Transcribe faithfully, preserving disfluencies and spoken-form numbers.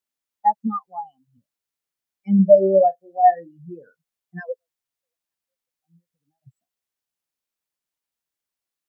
That's not why I'm here. And they were like, well, why are you here? And I was like, I'm here for the medicine.